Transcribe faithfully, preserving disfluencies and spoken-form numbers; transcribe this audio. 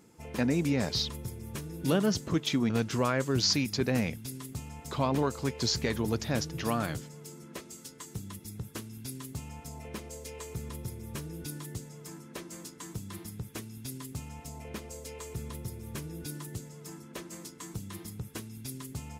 and A B S. Let us put you in the driver's seat today. Call or click to schedule a test drive.